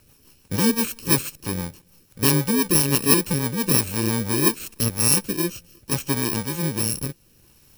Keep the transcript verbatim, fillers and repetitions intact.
Liebes Christkind, wenn du deine Eltern wiedersehen willst, erwarte ich, dass du mir in diesem Jahr